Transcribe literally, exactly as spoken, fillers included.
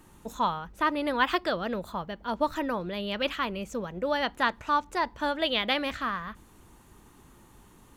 ขอทราบนิดนึงว่าถ้าเกิดว่าหนูขอแบบเอาพวกขนมอะไรเงี้ยไปถ่ายในสวนด้วยแบบจัดพร็อพจัดเพิร์ฟอะไรเงี้ยได้ไหมคะ